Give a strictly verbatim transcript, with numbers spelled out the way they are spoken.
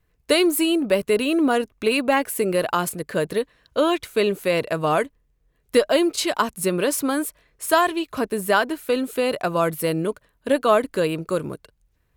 تٔمۍ زیٖنۍ بہترین مرد پلے بیک سنگر آسنہٕ خٲطرٕ ٲٹھ فلم فیئر ایوارڈ تہٕ أمۍ چھِ اتھ ضِمرس منٛز ساروِی کھۄتہٕ زیادٕ فلم فیئر ایوارڈ زیننُک ریکارڈ قٲیِم کوٚرمُت۔